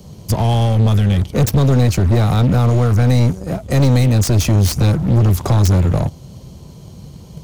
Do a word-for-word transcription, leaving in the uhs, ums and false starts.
It's all Mother Nature. It's Mother Nature, yeah. I'm not aware of any any maintenance issues that would have caused that at all.